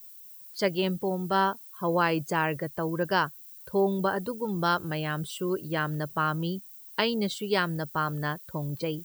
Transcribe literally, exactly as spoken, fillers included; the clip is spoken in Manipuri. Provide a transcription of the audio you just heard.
ꯆꯒꯦꯝꯄꯣꯝꯕ, ꯍꯋꯥꯏꯖꯥꯔꯒ ꯇꯧꯔꯒ ꯊꯣꯡꯕ ꯑꯗꯨꯒꯨꯝꯕ ꯃꯌꯥꯝꯁꯨ ꯌꯥꯝꯅ ꯄꯥꯝꯃꯤ, ꯑꯩꯅꯁꯨ ꯌꯥꯝꯅ ꯄꯥꯝꯅ ꯊꯣꯡꯖꯩ꯫